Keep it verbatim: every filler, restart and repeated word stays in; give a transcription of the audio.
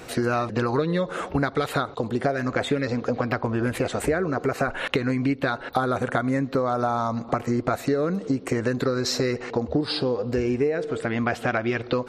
Ciudad de Logroño, una plaza complicada en ocasiones en, en cuanto a convivencia social, una plaza que no invita al acercamiento a la participación y que dentro de ese concurso de ideas pues también va a estar abierto